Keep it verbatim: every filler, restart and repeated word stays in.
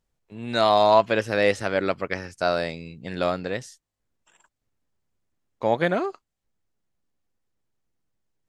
No, pero se debe saberlo porque has estado en, en Londres. ¿Cómo que no?